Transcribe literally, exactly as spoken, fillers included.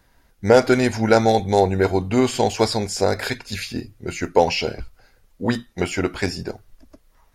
Maintenez-vous l'amendement numéro deux cent soixante-cinq rectifié, monsieur Pancher ? Oui, monsieur le président.